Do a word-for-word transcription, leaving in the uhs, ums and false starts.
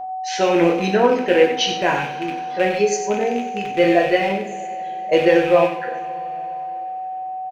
Sono inoltre citati tra gli esponenti della dance e del rock.